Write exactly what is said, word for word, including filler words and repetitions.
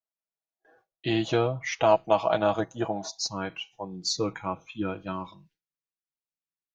Eje starb nach einer Regierungszeit von circa vier Jahren.